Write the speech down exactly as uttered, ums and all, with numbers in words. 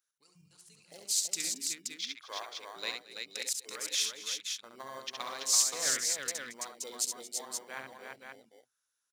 Still, she cried in late desperation, her large eyes staring at me like those of a wild animal.